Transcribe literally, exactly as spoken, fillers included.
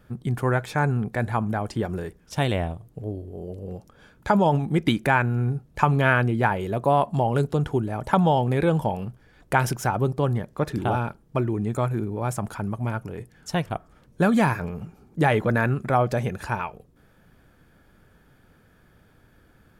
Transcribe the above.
introduction การทำดาวเทียมเลยใช่แล้วโอ้ถ้ามองมิติการทำงานใหญ่ๆแล้วก็มองเรื่องต้นทุนแล้วถ้ามองในเรื่องของการศึกษาเบื้องต้นเนี่ยก็ถือว่าบอลลูนนี้ก็ถือว่าสำคัญมากๆเลยใช่ครับแล้วอย่างใหญ่กว่านั้นเราจะเห็นข่าว